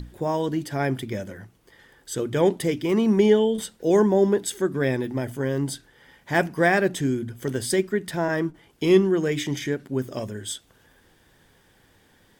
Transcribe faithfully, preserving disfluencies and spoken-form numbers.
quality time together. So don't take any meals or moments for granted, my friends. Have gratitude for the sacred time in relationship with others.